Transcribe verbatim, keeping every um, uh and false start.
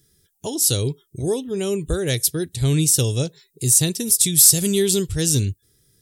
Also, world-renowned bird expert Tony Silva is sentenced to seven years in prison.